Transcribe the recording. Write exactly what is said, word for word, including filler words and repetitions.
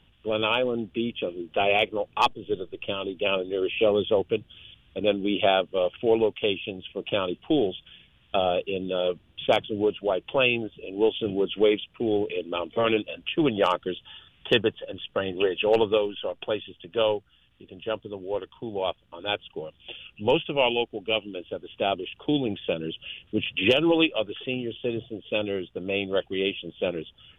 Glen Island Beach on the diagonal opposite of the county down in New Rochelle is open. And then we have uh, four locations for county pools uh, in uh, Saxon Woods, White Plains, in Wilson Woods Waves Pool in Mount Vernon, and two in Yonkers, Tibbetts and Sprain Ridge. All of those are places to go. You can jump in the water, cool off on that score. Most of our local governments have established cooling centers, which generally are the senior citizen centers, the main recreation centers